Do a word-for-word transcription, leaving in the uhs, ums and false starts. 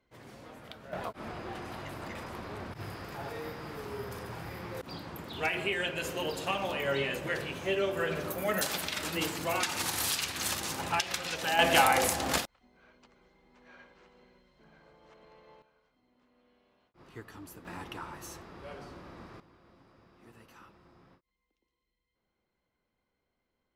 Right here in this little tunnel area is where he hid over in the corner in these rocks, hiding from the bad guys. Here comes the bad guys. Here they come.